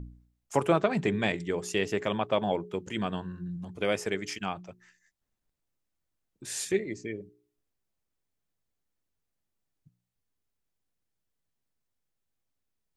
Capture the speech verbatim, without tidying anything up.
Fortunatamente in meglio, si è, si è calmata molto, prima non, non poteva essere avvicinata. Sì, sì.